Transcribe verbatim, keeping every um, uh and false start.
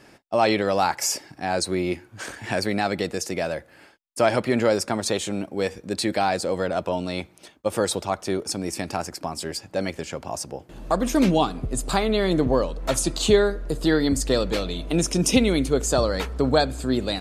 allow you to relax as we as we navigate this together. So I hope you enjoy this conversation with the two guys over at Up Only. But first, we'll talk to some of these fantastic sponsors that make this show possible. Arbitrum One is pioneering the world of secure Ethereum scalability and is continuing to accelerate the Web three landscape.